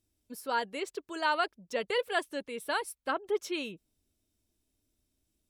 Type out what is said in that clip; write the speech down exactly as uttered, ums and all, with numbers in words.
स्वादिष्ट पुलावक जटिल प्रस्तुतिसँ स्तब्ध छी।